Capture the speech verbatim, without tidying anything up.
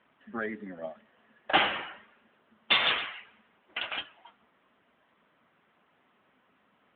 Brazing rod.